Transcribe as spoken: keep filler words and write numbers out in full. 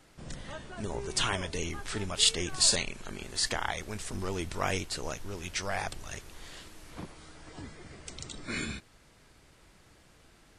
you know, the time of day pretty much stayed the same. I mean, the sky went from really bright to, like, really drab, like.